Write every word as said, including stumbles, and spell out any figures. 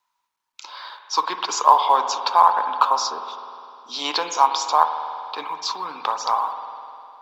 So gibt es auch heutzutage in Kossiw jeden Samstag den Huzulen-Basar.